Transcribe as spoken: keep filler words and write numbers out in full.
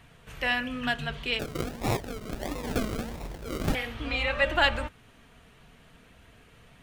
turn मतलब के मेरा पे तो